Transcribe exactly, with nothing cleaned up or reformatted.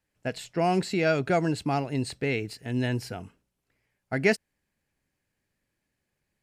That strong C I O governance model in spades, and then some. Our guest